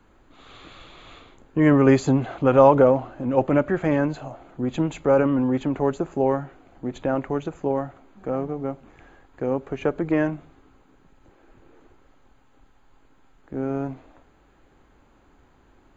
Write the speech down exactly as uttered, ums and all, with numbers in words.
You're going to release and let it all go. And open up your hands. Reach them, spread them, and reach them towards the floor. Reach down towards the floor. Go, go, go. Go, push up again. Good.